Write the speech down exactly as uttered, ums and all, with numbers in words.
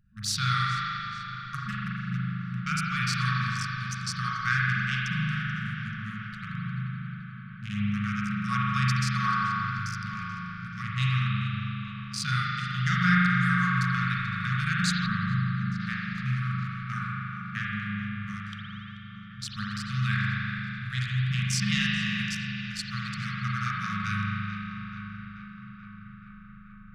So, best way to start this is to start back in eighteen ninety. That's an odd place to start. It's quite England. So, if you go back to where it was founded, founded out of Spring, it's at Spring is still there. The reason you can't see it is Spring is now covered up by a mountain.